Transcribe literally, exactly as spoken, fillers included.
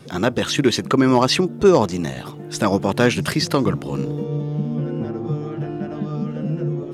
Un aperçu de cette commémoration peu ordinaire. C'est un reportage de Tristan Goldbrunn.